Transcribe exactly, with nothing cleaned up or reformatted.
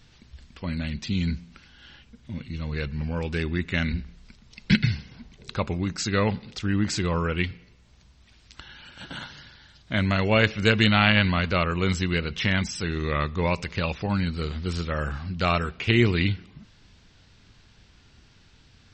twenty nineteen. You know, we had Memorial Day weekend a couple of weeks ago, three weeks ago already. And my wife, Debbie, and I, and my daughter, Lindsay, we had a chance to uh, go out to California to visit our daughter, Kaylee.